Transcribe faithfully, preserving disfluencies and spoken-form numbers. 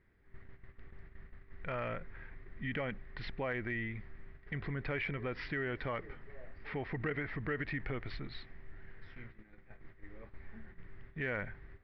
uh, you don't display the implementation of that stereotype for for, brevi for brevity purposes. Yeah.